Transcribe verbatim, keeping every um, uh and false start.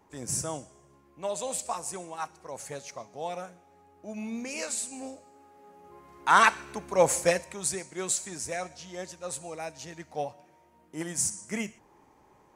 Atenção, nós vamos fazer um ato profético agora, o mesmo ato profético que os hebreus fizeram diante das muralhas de Jericó. Eles gritam.